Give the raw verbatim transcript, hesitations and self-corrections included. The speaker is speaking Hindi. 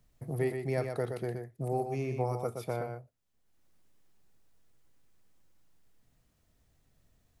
वेक मी अप करके, वो भी बहुत अच्छा है।